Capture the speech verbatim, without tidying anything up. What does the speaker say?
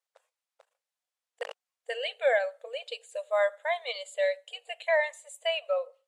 The liberal politics of our Prime Minister keep the currency stable.